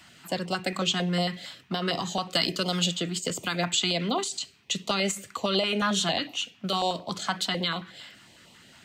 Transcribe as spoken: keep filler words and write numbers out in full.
dlatego że my mamy ochotę i to nam rzeczywiście sprawia przyjemność? Czy to jest kolejna rzecz do odhaczenia